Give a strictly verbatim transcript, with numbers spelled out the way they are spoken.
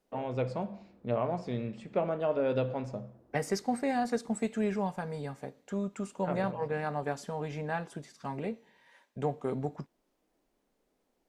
différents accents. Mais vraiment, c'est une super manière de- d'apprendre ça. Ben, c'est ce qu'on fait, hein, c'est ce qu'on fait tous les jours en famille, en fait. Tout, tout ce qu'on Ah, regarde, on le vraiment. regarde en version originale, sous-titré anglais. Donc, euh, beaucoup